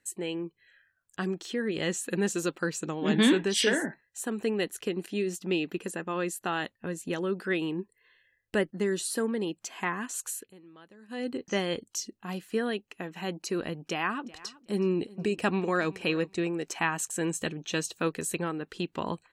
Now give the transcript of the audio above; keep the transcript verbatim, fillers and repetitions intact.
listening, I'm curious, and this is a personal one, mm-hmm, so this sure. is something that's confused me because I've always thought I was yellow-green, but there's so many tasks in motherhood that I feel like I've had to adapt, adapt and become more okay with doing the tasks instead of just focusing on the people.